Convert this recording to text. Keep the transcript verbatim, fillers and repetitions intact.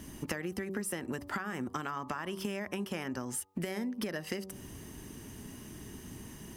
thirty-three percent with Prime on all body care and candles. Then get a fifty